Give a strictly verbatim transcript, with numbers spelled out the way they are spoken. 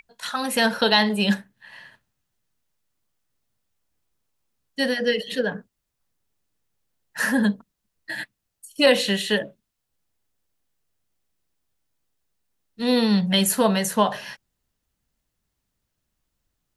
汤先喝干净。对对对，是的，确实是。嗯，没错没错。